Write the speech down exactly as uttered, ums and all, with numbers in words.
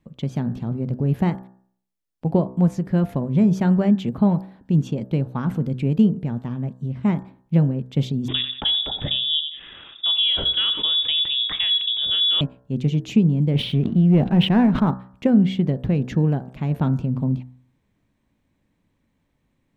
这项条约的规范。不过莫斯科否认相关指控，并且对华府的决定表达了遗憾，认为这是一也就是去年的十一月二十二号正式的退出了开放天空条约。